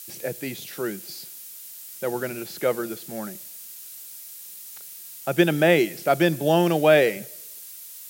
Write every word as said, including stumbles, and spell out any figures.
at these truths that we're going to discover this morning. I've been amazed. I've been blown away